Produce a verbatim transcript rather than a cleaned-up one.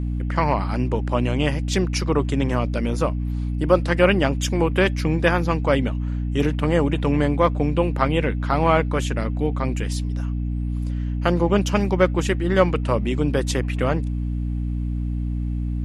평화, 안보, 번영의 핵심 축으로 기능해왔다면서 이번 타결은 양측 모두의 중대한 성과이며 이를 통해 우리 동맹과 공동 방위를 강화할 것이라고 강조했습니다. 한국은 천구백구십일 년부터 미군 배치에 필요한